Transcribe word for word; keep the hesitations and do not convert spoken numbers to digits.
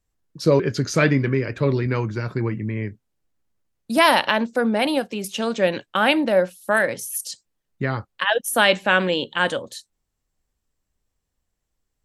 So it's exciting to me. I totally know exactly what you mean. Yeah. And for many of these children, I'm their first yeah. outside family adult.